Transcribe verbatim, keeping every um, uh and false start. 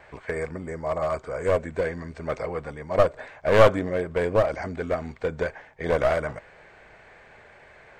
الخير من الامارات، وايادي دائما مثل ما تعودنا الامارات ايادي بيضاء الحمد لله ممتده الى العالم.